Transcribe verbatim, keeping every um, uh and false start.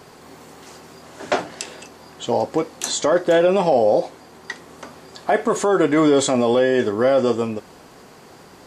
So I'll put start that in the hole. I prefer to do this on the lathe rather than the